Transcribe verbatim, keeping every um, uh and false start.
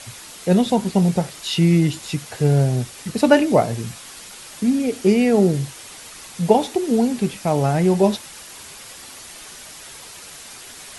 Eu não sou uma pessoa muito artística, eu sou da linguagem. E eu gosto muito de falar e eu gosto